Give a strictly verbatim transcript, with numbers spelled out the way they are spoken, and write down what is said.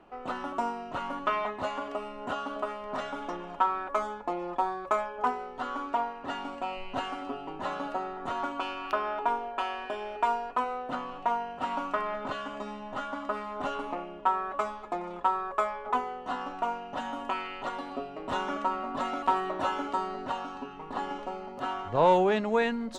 Though in winter